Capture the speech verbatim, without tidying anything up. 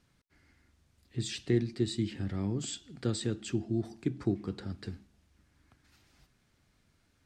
Es stellte sich heraus, dass er zu hoch gepokert hatte.